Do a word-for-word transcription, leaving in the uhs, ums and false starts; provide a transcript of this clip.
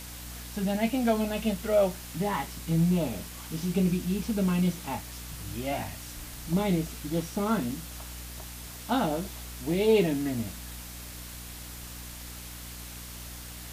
So then I can go and I can throw that in there. This is going to be e to the minus x. Yes. Minus the sine of, wait a minute.